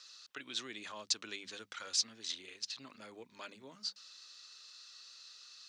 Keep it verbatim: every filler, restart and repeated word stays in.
but it was really hard to believe that a person of his years did not know what money was.